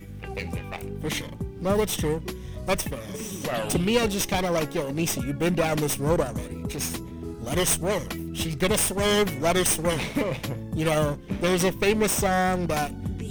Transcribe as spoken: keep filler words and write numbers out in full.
in the fight, for sure. No, that's true. That's fair. So, to me, I'm just kind of like, yo, Nisa, you've been down this road already. Just let her swerve. She's gonna swerve, let her swerve. You know, there's a famous song that